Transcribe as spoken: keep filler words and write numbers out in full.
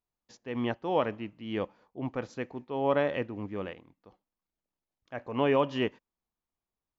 bestemmiatore di Dio, un persecutore ed un violento. Ecco, noi oggi